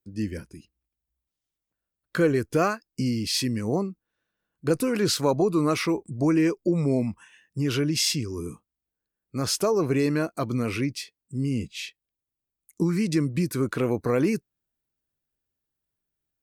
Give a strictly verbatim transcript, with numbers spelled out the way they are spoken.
девятый. Калета и Симеон готовили свободу нашу более умом, нежели силою. Настало время обнажить меч. Увидим битвы кровопролитные,